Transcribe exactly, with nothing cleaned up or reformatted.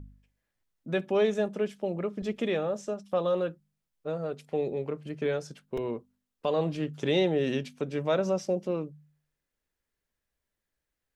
Depois entrou, tipo, um grupo de criança falando, ah, tipo, um, um grupo de criança, tipo, falando de crime e, tipo, de vários assuntos